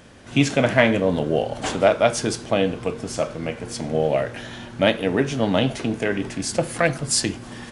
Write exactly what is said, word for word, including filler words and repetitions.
He's going to hang it on the wall. So that, that's his plan, to put this up and make it some wall art. Ni- original nineteen thirty-two stuff. Frank, let's see.